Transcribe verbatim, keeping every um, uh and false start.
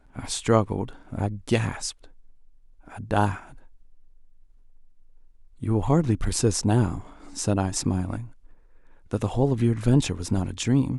I struggled. I gasped. I died. "You will hardly persist now," said I, smiling, "that the whole of your adventure was not a dream.